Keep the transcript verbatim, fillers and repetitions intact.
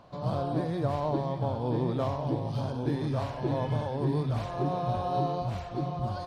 Ali ya Mawla, Ali ya Mawla.